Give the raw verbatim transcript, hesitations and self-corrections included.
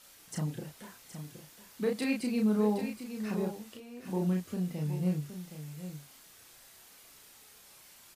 정도였다. 정도였다. 메뚜기 튀김으로 가볍게 몸을 푼 대회는